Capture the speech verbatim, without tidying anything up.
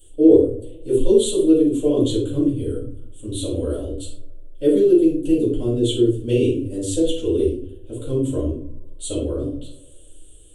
Or, if hosts of living frogs have come here from somewhere else, every living thing upon this earth may, ancestrally, have come from somewhere else.